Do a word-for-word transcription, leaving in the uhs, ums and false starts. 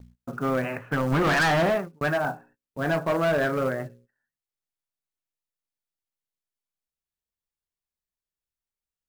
Loco, eso, muy buena, eh. Buena, buena forma de verlo, eh.